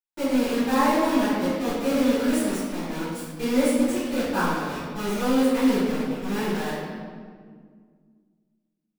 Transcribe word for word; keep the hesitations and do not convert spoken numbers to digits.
The environmental method of giving Christmas presents in this particular family, as well as anyone, remember,